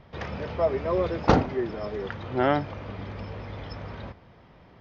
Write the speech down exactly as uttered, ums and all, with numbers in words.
There's probably no other cemeteries out here. Huh?